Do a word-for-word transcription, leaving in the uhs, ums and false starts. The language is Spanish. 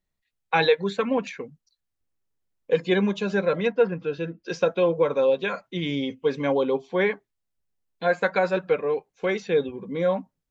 A él le gusta mucho. Él tiene muchas herramientas, entonces él está todo guardado allá. Y pues mi abuelo fue a esta casa, el perro fue y se durmió.